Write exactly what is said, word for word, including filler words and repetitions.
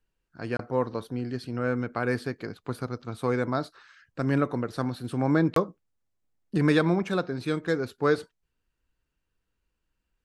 allá por dos mil diecinueve me parece, que después se retrasó y demás, también lo conversamos en su momento, y me llamó mucho la atención que después